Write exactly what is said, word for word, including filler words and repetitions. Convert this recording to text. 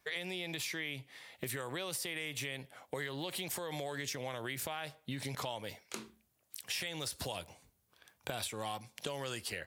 you're in the industry, if you're a real estate agent, or you're looking for a mortgage and want to refi, you can call me. Shameless plug. Pastor Rob, don't really care.